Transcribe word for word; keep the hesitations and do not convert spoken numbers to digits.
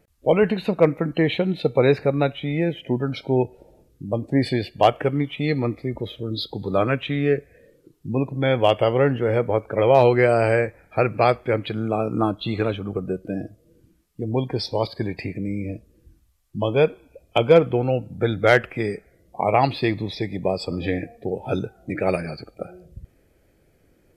Politics of confrontation से परहेज करना चाहिए। स्टूडेंट्स को मंत्री से इस बात करनी चाहिए, मंत्री को स्टूडेंट्स को बुलाना चाहिए। मुल्क में वातावरण जो है बहुत कड़वा हो गया है, हर बात पे हम चिल्लाना चीखना शुरू कर देते हैं। ये मुल्क के स्वास्थ्य के लिए ठीक नहीं है। मगर अगर दोनों बिल बैठ के आराम से एक दूसरे की बात समझें तो हल निकाला जा सकता है।